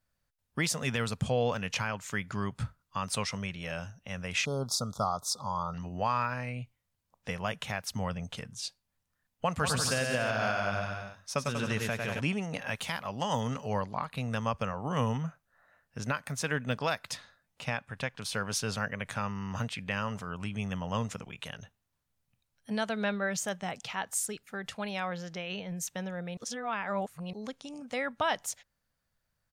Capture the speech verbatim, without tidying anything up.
Recently, there was a poll in a child-free group on social media, and they shared some thoughts on why they like cats more than kids. One person said uh, something to the effect of leaving a cat alone or locking them up in a room is not considered neglect. Cat protective services aren't going to come hunt you down for leaving them alone for the weekend. Another member said that cats sleep for twenty hours a day and spend the remaining hour licking their butts.